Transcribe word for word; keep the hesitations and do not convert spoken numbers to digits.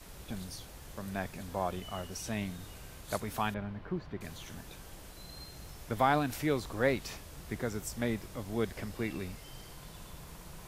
from neck and body are the same that we find in an acoustic instrument. The violin feels great because it's made of wood completely.